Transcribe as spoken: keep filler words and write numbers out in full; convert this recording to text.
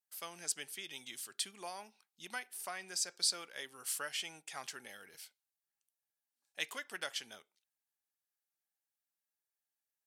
phone has been feeding you for too long, you might find this episode a refreshing counter-narrative. A quick production note.